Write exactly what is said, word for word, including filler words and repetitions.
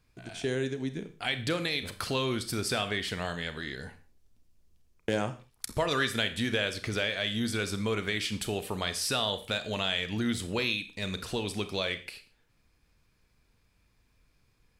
the charity that we do. I donate yeah. clothes to the Salvation Army every year. Yeah. Part of the reason I do that is because I, I use it as a motivation tool for myself, that when I lose weight and the clothes look like